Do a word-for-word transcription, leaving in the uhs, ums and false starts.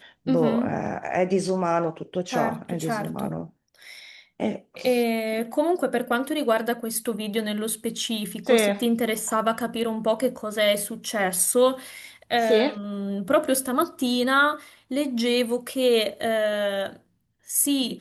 Boh, Mhm. eh, è disumano tutto ciò, Certo, è certo. disumano. E, E comunque per quanto riguarda questo video nello specifico, se sì, ti interessava capire un po' che cosa è successo, sì, ehm, proprio stamattina leggevo che eh, sì.